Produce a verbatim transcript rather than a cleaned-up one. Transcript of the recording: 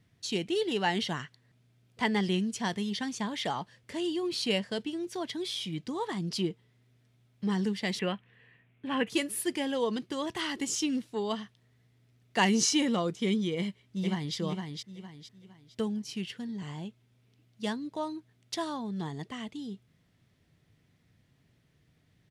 雪地里玩耍。他那灵巧的一双小手可以用雪和冰做成许多玩具。马路莎说：“老天赐给了我们多大的幸福啊！”感谢老天爷，伊万说。冬去春来，阳光照暖了大地。